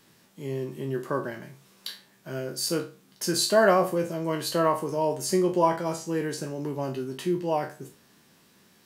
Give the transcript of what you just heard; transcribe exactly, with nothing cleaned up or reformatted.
in, in your programming. Uh, so to start off with, I'm going to start off with all the single block oscillators, then we'll move on to the two block, the